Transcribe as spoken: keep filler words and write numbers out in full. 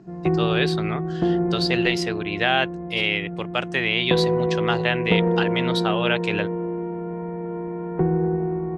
y todo eso, ¿no? Entonces la inseguridad eh, por parte de ellos es mucho más grande, al menos ahora, que la